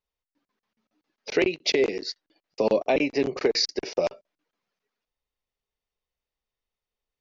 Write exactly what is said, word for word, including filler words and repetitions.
Three cheers for Aden Christopher.